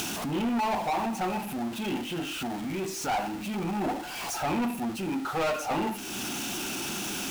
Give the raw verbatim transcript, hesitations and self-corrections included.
柠檬黄层腐菌是属于伞菌目层腐菌科层